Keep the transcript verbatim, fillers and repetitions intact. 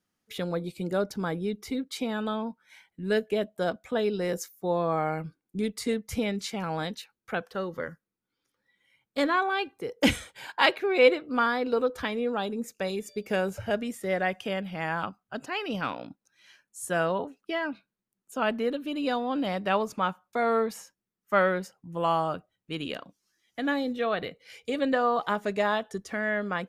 where you can go to my YouTube channel, look at the playlist for YouTube ten Challenge Preptober. And I liked it. I created my little tiny writing space because hubby said I can't have a tiny home. So yeah, so I did a video on that. That was my first, first vlog video. And I enjoyed it. Even though I forgot to turn my